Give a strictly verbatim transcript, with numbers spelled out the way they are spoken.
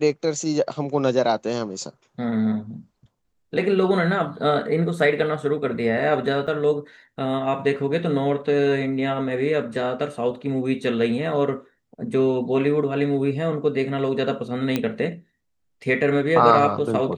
Characters ही हमको नजर आते हैं हमेशा। हम्म हम्म, हम्म। लेकिन लोगों ने ना अब अ, इनको साइड करना शुरू कर दिया है। अब ज्यादातर लोग अ, आप देखोगे तो नॉर्थ इंडिया में भी अब ज्यादातर साउथ की मूवी चल रही हैं, और जो बॉलीवुड वाली मूवी है उनको देखना लोग ज्यादा पसंद नहीं करते। थिएटर में भी अगर हाँ आप हाँ साउथ